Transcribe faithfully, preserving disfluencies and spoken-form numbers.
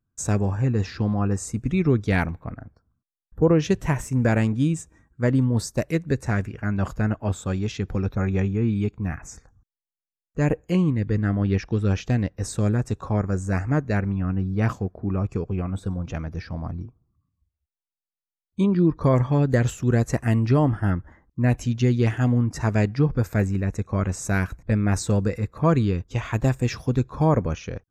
سواحل شمال سیبری رو گرم کنند. پروژه تحسین برانگیز ولی مستعد به تعویق انداختن آسایش پرولتاریایی یک نسل. در عین به نمایش گذاشتن اصالت کار و زحمت در میان یخ و کولاک اقیانوس منجمد شمالی. این جور کارها در صورت انجام هم نتیجه همون توجه به فضیلت کار سخت به مثابه کاریه که هدفش خود کار باشه